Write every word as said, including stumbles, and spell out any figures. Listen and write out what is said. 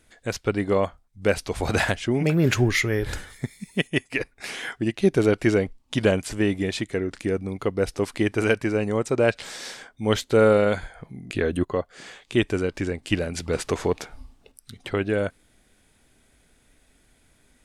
Ez pedig a Best of adásunk. Még nincs húsvét. Igen. Ugye kétezer-tizenkilenc végén sikerült kiadnunk a Best of kétezer-tizennyolc adást, most uh, kiadjuk a kétezer-tizenkilenc Best of-ot. Úgyhogy uh,